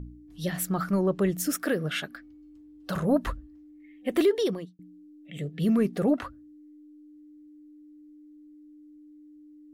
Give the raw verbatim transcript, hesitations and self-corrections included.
Я смахнула пыльцу с крылышек. Труп? Это любимый. Любимый труп?